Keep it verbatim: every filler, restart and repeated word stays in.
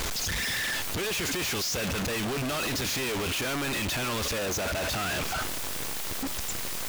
British officials said that they would not interfere with German internal affairs at that time.